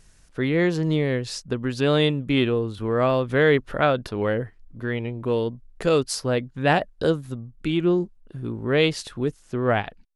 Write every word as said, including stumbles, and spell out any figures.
For years and years, the Brazilian Beatles were all very proud to wear green and gold coats like that of the beetle who raced with the rat.